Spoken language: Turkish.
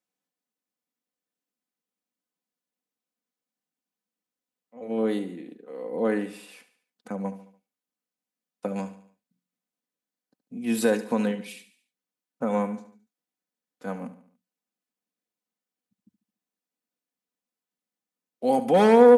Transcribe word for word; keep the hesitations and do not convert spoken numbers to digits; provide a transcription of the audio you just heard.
Oy, oy. Tamam, tamam. Güzel konuymuş. Tamam, tamam. Obo!